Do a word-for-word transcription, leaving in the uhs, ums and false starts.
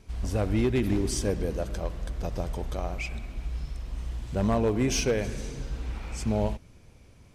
zavirili u sebe, da, da tako kažem. Da malo više smo